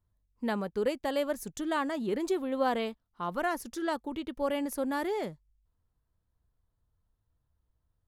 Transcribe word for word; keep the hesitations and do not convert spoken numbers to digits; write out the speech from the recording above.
நம்ம துறைத் தலைவர் சுற்றுலான்னா எரிஞ்சு விழுவாரே, அவரா சுற்றுலா கூட்டிட்டு போறேன்னு சொன்னாரு?